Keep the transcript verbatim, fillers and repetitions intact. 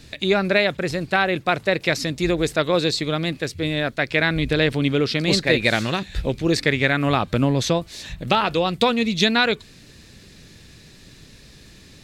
Io andrei a presentare il parterre che ha sentito questa cosa e sicuramente attaccheranno i telefoni velocemente. O scaricheranno l'app. Oppure scaricheranno l'app, non lo so. Vado, Antonio Di Gennaro.